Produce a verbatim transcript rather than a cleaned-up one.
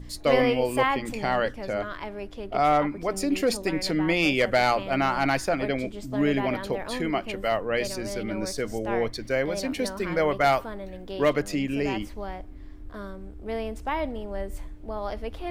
Stonewall-looking character. Um, what's interesting to me about, and I, and I certainly don't really want to talk too much about racism and the Civil War today. What's interesting, though, about Robert E. Lee. That's what um, really inspired me was, well, if a kid